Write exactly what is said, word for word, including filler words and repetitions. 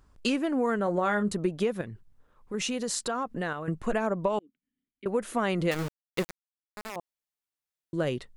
Even were an alarm to be given, were she to stop now and put out a boat, it would find him, if late.